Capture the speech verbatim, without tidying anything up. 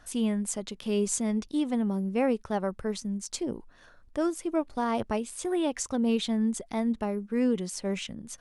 seen such a case, and even among very clever persons too, those who reply by silly exclamations and by rude assertions,